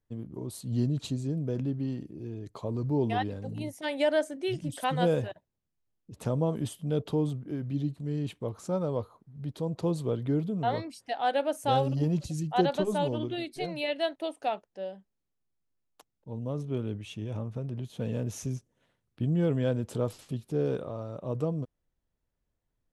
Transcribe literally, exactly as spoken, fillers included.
O yeni çizin belli bir e, kalıbı olur Yani bu yani. Bu insan yarası değil ki üstüne, kanası. e, tamam, üstüne toz e, birikmiş. Baksana bak, bir ton toz var, gördün mü Tamam bak. işte araba Yani savruldu. yeni çizikte Araba toz mu olur savrulduğu için ya? yerden toz kalktı. Olmaz böyle bir şey ya hanımefendi, lütfen. Yani siz, bilmiyorum yani, trafikte a, adam